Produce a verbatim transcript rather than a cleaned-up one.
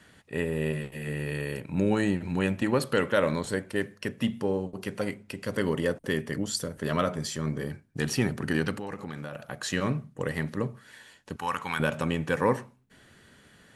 eh, muy, muy antiguas, pero claro, no sé qué, qué tipo, qué, ta- qué categoría te, te gusta, te llama la atención de, del cine, porque yo te puedo recomendar acción, por ejemplo, te puedo recomendar también terror.